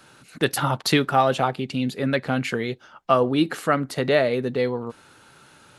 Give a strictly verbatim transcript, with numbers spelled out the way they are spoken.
the top two college hockey teams in the country a week from today, the day we're